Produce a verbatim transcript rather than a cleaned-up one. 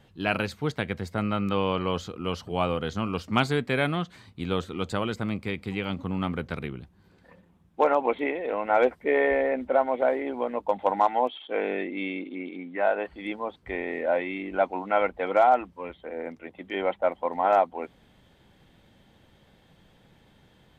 la respuesta que te están dando los, los jugadores, ¿no? Los más veteranos y los, los chavales también que, que llegan con un hambre terrible. Bueno, pues sí, una vez que entramos ahí, bueno, conformamos eh, y, y ya decidimos que ahí la columna vertebral, pues eh, en principio iba a estar formada, pues